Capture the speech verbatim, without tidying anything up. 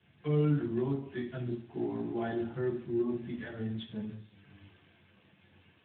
Earl wrote the underscore while Herb wrote the arrangements.